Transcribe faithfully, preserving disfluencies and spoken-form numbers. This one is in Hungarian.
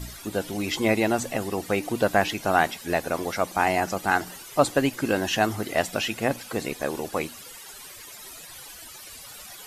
kutató is nyerjen az Európai Kutatási Tanács legrangosabb pályázatán, az pedig különösen, hogy ezt a sikert közép-európai